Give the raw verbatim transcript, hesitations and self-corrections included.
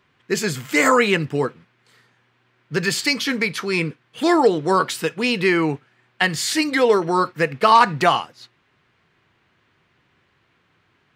This is very important. The distinction between plural works that we do and singular work that God does.